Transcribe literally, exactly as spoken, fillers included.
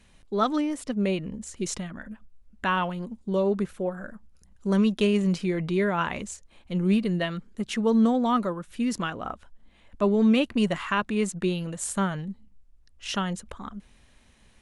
"Loveliest of maidens," he stammered, bowing low before her, "let me gaze into your dear eyes, and read in them that you will no longer refuse my love, but will make me the happiest being the sun shines upon."